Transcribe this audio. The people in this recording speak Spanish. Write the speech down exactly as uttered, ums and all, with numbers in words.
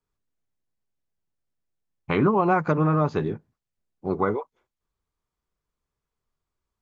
Halo van a sacar una nueva serie, un juego.